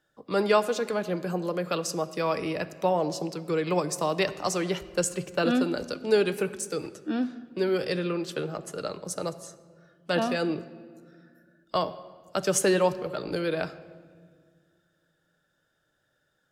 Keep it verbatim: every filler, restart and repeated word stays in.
Men jag försöker verkligen behandla mig själv som att jag är ett barn som typ går i lågstadiet. Alltså jättestrikta rutiner. Mm. Typ. Nu är det fruktstund. Mm. Nu är det lunch vid den här tiden. Och sen att verkligen... Ja. ja, att jag säger åt mig själv. Nu är det...